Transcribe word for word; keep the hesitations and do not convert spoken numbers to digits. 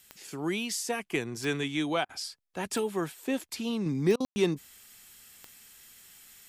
three seconds in the U S That's over fifteen million